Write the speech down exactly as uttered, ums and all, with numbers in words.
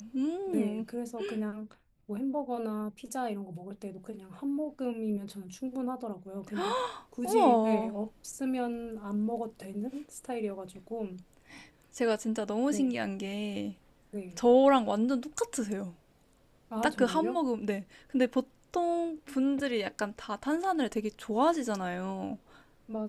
네, 음, 그래서 그냥 뭐 햄버거나 피자 이런 거 먹을 때도 그냥 한 모금이면 저는 충분하더라고요. 근데 굳이 네, 어머. 없으면 안 먹어도 되는 스타일이어가지고 제가 진짜 너무 네, 신기한 게 네. 저랑 완전 똑같으세요. 아, 딱 그 한 정말요? 모금, 네. 근데 보통 분들이 약간 다 탄산을 되게 좋아하시잖아요.